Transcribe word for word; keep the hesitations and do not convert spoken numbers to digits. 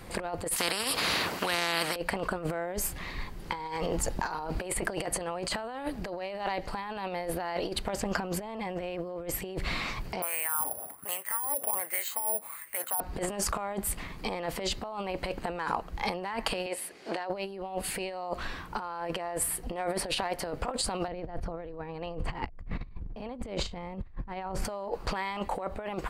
throughout the city where they can converse and uh, basically get to know each other. The way that I plan them is that each person comes in and they will receive a uh, name tag. In addition, they drop business cards in a fishbowl and they pick them out. In that case, that way you won't feel, uh, I guess, nervous or shy to approach somebody that's already wearing a name tag. In addition, I also plan corporate and